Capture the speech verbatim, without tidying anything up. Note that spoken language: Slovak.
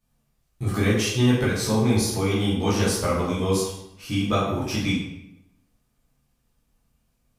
V gréčtine pred slovným spojením Božia spravodlivosť chýba určitý